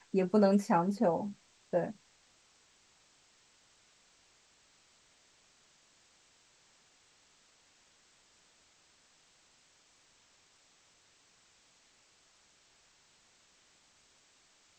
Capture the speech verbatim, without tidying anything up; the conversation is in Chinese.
也不能强求。对。